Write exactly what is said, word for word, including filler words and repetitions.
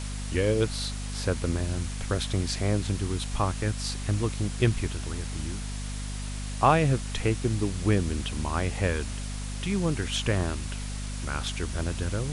"Yes," said the man, thrusting his hands into his pockets and looking impudently at the youth. "I have taken the whim into my head. Do you understand, Master Benedetto?"